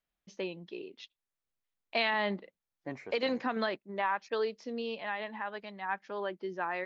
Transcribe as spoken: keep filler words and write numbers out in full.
stay engaged. And it Interesting. didn't come like naturally to me, and I didn't have like a natural like desire